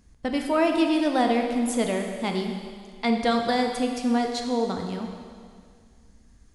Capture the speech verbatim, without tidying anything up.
But before I give you the letter, consider, Hetty, and don't let it take too much hold on you.